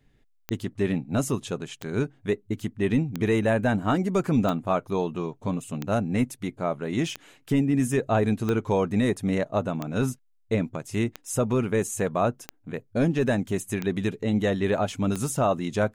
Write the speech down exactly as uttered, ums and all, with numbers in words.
Ekiplerin nasıl çalıştığı ve ekiplerin bireylerden hangi bakımdan farklı olduğu konusunda net bir kavrayış, kendinizi ayrıntıları koordine etmeye adamanız, empati, sabır ve sebat ve önceden kestirilebilir engelleri aşmanızı sağlayacak